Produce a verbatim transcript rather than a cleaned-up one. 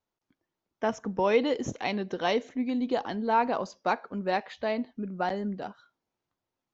Das Gebäude ist eine dreiflügelige Anlage aus Back- und Werkstein mit Walmdach.